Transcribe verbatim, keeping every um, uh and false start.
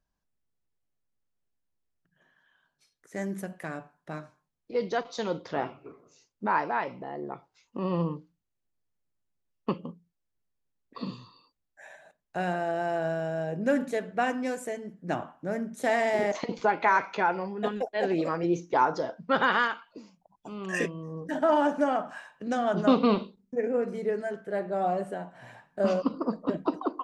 senza K. Io già ce n'ho tre. Vai, vai, bella. Mm. Eh, non c'è bagno sen- no, non c'è Senza cacca, non, non ne rima, mi dispiace. Mm. no, no, no, no, devo dire un'altra cosa. Eh,